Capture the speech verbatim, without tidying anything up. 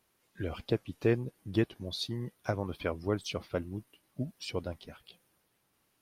Leur capitaine guette mon signe avant de faire voile sur Falmouth ou sur Dunkerque.